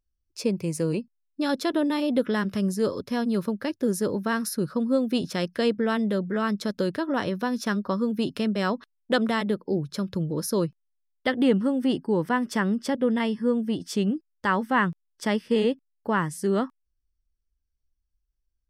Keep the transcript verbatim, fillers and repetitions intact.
Trên thế giới, nho Chardonnay được làm thành rượu theo nhiều phong cách, từ rượu vang sủi không hương vị trái cây Blanc de Blanc cho tới các loại vang trắng có hương vị kem béo, đậm đà được ủ trong thùng gỗ sồi. Đặc điểm hương vị của vang trắng Chardonnay: hương vị chính, táo vàng, trái khế, quả dứa.